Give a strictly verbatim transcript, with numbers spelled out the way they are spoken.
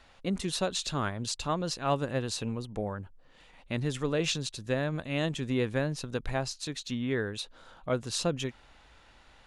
Into such times Thomas Alva Edison was born, and his relations to them and to the events of the past sixty years are the subject